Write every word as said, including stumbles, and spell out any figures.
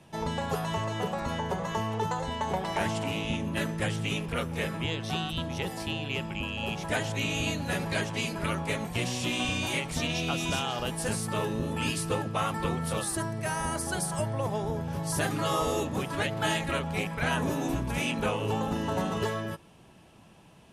Každým dnem, každým krokem věřím, že cíl je blíž. Každým dnem, každým krokem těžší je kříž. A stále cestou blíž stoupám tou, co setká se s oblohou. Se mnou buď veď mé kroky Prahu tvým jdou.